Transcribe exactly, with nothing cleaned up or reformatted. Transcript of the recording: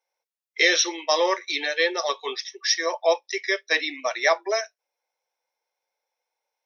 És un valor inherent a la construcció òptica per invariable.